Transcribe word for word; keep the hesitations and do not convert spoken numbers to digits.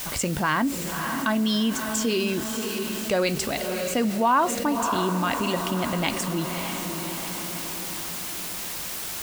marketing plan. I need to go into it. So whilst my team might be looking at the next week,